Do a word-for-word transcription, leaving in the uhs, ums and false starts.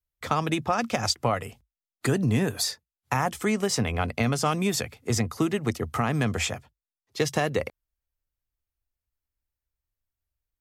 Comedy Podcast Party. Good news. Ad-free listening on Amazon Music is included with your Prime membership. Just head to